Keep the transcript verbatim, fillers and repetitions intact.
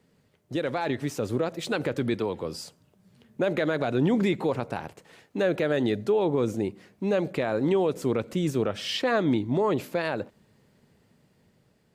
Gyere, várjuk vissza az Urat, és nem kell többé dolgozz. Nem kell megvárni a nyugdíjkorhatárt, nem kell mennyit dolgozni, nem kell nyolc óra, tíz óra, semmi, mondj fel.